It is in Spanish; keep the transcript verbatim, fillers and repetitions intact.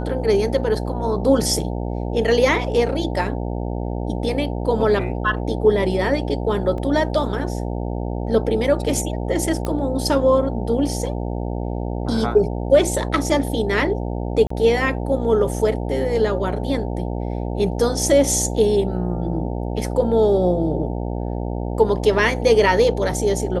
otro ingrediente, pero es como dulce. En realidad es rica y tiene como la Ok. particularidad de que cuando tú la tomas, lo primero que Sí. sientes es como un sabor dulce y Ajá. después hacia el final te queda como lo fuerte del aguardiente. Entonces em, es como, como que va en degradé, por así decirlo.